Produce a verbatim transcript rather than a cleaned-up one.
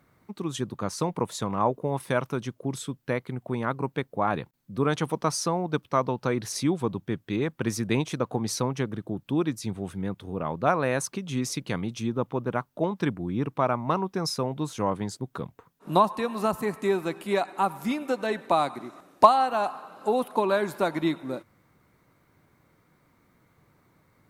Centros de Educação Profissional com oferta de curso técnico em agropecuária. Durante a votação, o deputado Altair Silva, do P P, presidente da Comissão de Agricultura e Desenvolvimento Rural da Alesc, disse que a medida poderá contribuir para a manutenção dos jovens no campo. Nós temos a certeza que a, a vinda da IPAGRE para os colégios agrícolas